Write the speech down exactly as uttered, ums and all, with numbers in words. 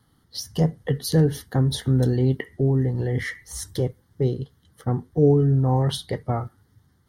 Skep itself comes from the Late Old English "skeppe", from Old Norse "skeppa".